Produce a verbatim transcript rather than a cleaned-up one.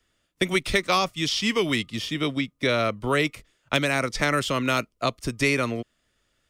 I think we kick off Yeshiva Week. Yeshiva Week uh, break. I'm an out-of-towner, so I'm not up to date on the